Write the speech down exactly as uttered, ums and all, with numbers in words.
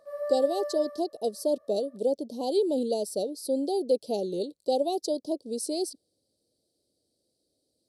करवा चौथक अवसर पर व्रतधारी महिला सब सुंदर देखै लेल करवा चौथक विशेष